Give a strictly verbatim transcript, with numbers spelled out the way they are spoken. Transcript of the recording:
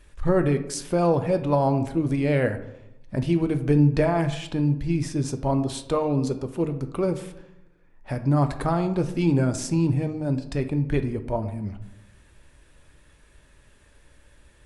Perdix fell headlong through the air, and he would have been dashed in pieces upon the stones at the foot of the cliff, had not kind Athena seen him and taken pity upon him.